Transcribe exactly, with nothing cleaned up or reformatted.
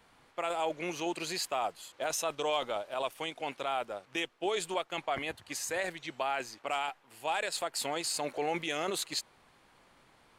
para alguns outros estados. Essa droga ela foi encontrada depois do acampamento que serve de base para várias facções, são colombianos que